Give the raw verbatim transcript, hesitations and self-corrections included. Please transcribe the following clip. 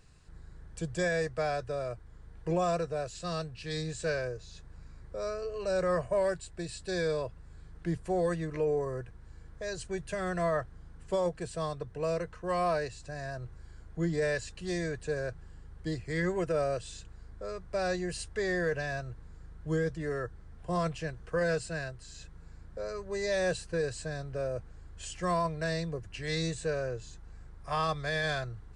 Today, by the blood of thy Son, Jesus, uh, let our hearts be still before you, Lord, as we turn our focus on the blood of Christ, and we ask you to be here with us uh, by your Spirit and with your pungent presence. Uh, we ask this in the strong name of Jesus. Amen.